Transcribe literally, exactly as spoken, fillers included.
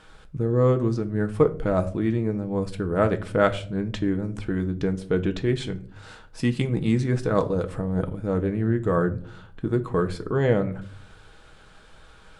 The road was a mere footpath leading in the most erratic fashion into and through the dense vegetation, seeking the easiest outlet from it without any regard to the course it ran.